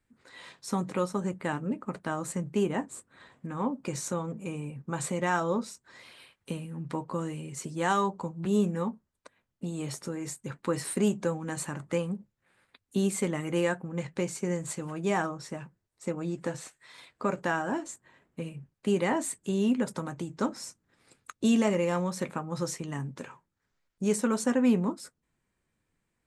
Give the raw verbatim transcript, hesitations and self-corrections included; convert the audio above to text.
Son trozos de carne cortados en tiras, ¿no? Que son eh, macerados en un poco de sillao con vino y esto es después frito en una sartén y se le agrega como una especie de encebollado, o sea, cebollitas cortadas, eh, tiras y los tomatitos y le agregamos el famoso cilantro. Y eso lo servimos